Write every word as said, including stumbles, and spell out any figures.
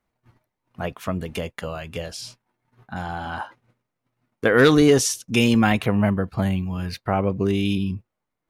like from the get-go, I guess. Uh, the earliest game I can remember playing was probably